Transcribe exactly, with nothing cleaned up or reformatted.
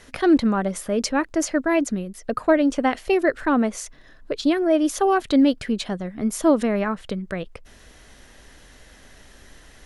come to modestly to act as her bridesmaids, according to that favourite promise which young ladies so often make to each other, and so very often break.